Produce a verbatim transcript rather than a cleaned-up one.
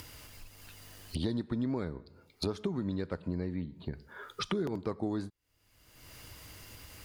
Я не понимаю, за что вы меня так ненавидите? Что я вам такого сделал?